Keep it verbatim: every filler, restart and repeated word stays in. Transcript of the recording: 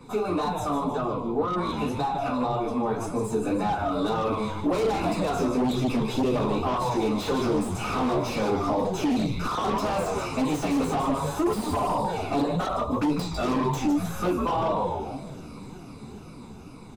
Feeling that song Don't Worry, because that catalog is more expensive than that alone. Way back in two thousand three, he competed on the Austrian children's talent show called T V Contest, and he sang the song Football, an upbeat ode to football.